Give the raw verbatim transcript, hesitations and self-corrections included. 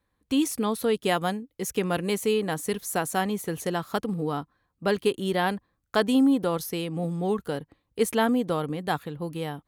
تیس نو سو اکیاون اس کے مرنے سے نہ صرف ساسانی سلسلہ ختم ہوا بلکہ ایران قدیمی دور سے منہ موڑ کر اسلامی دور میں داخل ہو گیا ۔